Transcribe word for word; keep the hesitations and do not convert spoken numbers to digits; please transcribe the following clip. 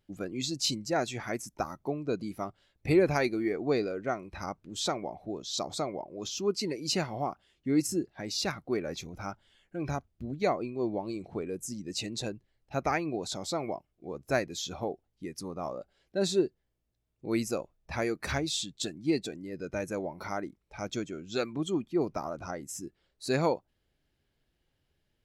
部分，于是请假去孩子打工的地方陪了他一个月，为了让他不上网或少上网，我说尽了一切好话，有一次还下跪来求他，让他不要因为网瘾毁了自己的前程。他答应我少上网，我在的时候也做到了，但是我一走，他又开始整夜整夜的待在网咖里，他舅舅忍不住又打了他一次，随后